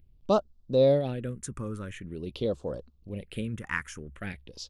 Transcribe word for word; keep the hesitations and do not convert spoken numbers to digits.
But there, I don't suppose I should really care for it when it came to actual practice.